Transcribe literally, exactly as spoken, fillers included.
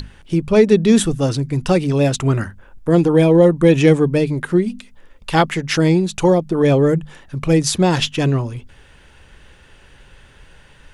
He played the deuce with us in Kentucky last winter, burned the railroad bridge over Bacon Creek, captured trains, tore up the railroad, and played smash generally.